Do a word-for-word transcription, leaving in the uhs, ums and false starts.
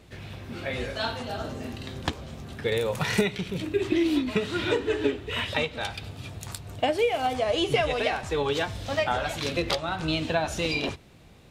¿Está pelado ese? Creo. Ahí está. Eso ya, ya. Y cebolla. Cebolla. A la siguiente toma mientras se...